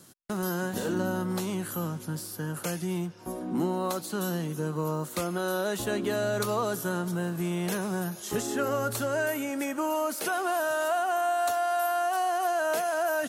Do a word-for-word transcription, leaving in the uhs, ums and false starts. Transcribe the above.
دلم میخواد مثل قدیم موهاتوی ببافمش، اگر بازم ببینم چشاتوی میبوسمش.